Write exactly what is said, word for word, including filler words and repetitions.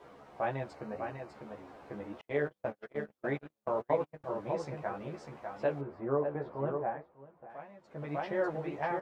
Finance Committee, Finance Committee, Committee Chair Senator Grady, a Republican from Mason County, said with zero fiscal impact, the Finance Committee Chair will be asked